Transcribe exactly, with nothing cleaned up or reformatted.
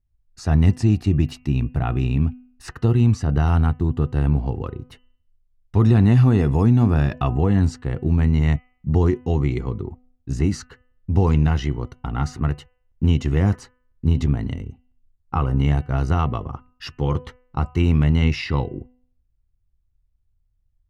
sa necíti byť tým pravým, s ktorým sa dá na túto tému hovoriť. Podľa neho je vojnové a vojenské umenie boj o výhodu, zisk, boj na život a na smrť, nič viac, nič menej. Ale nejaká zábava, šport a tým menej show.